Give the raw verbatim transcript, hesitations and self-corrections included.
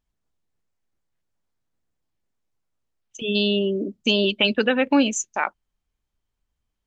Sim, sim, tem tudo a ver com isso, tá?